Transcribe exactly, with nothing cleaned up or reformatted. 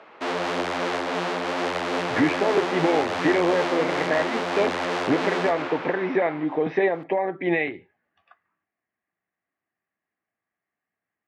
Gustave Thibault, philosophe réaliste, le présente au président du Conseil Antoine Pinay.